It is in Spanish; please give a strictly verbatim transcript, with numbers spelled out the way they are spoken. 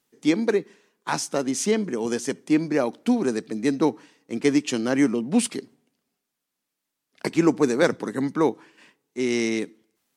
septiembre hasta diciembre o de septiembre a octubre, dependiendo en qué diccionario los busque. Aquí lo puede ver, por ejemplo, eh,